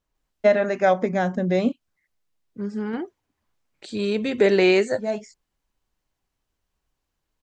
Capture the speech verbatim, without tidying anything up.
era legal pegar também. Uhum. Quibe, beleza. E aí,